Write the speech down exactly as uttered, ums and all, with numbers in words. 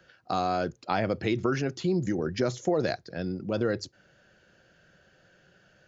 Uh, I have a paid version of TeamViewer just for that. And whether it's